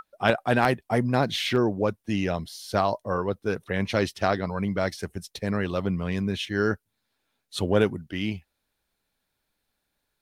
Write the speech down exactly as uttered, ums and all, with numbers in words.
I and I I'm not sure what the um sal or what the franchise tag on running backs, if it's ten or eleven million this year. So what it would be.